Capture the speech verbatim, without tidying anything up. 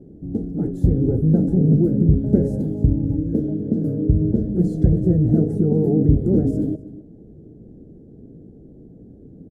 I'd share if nothing would be best. With strength and health you'll all be blessed.